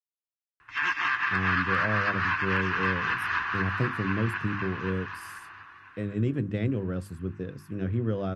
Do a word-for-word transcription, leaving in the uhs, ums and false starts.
Um, there are a lot of gray areas. And I think for most people, it's, and, and even Daniel wrestles with this. You know, he realized